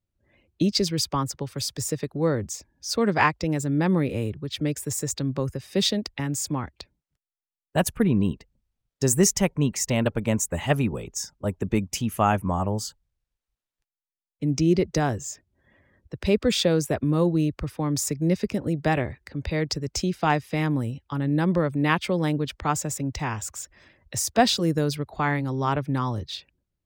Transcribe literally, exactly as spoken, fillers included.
Each is responsible for specific words, sort of acting as a memory aid, which makes the system both efficient and smart. That's pretty neat. Does this technique stand up against the heavyweights, like the big T five models? Indeed it does. The paper shows that MoWi performs significantly better compared to the T five family on a number of natural language processing tasks, especially those requiring a lot of knowledge.